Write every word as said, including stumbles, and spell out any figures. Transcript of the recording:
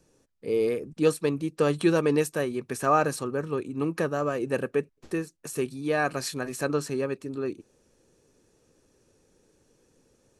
eh, Dios bendito, ayúdame en esta y empezaba a resolverlo y nunca daba y de repente seguía racionalizando, seguía metiéndole